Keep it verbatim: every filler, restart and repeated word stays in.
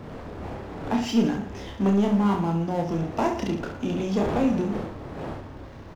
афина мне мама новый патрик или я пойду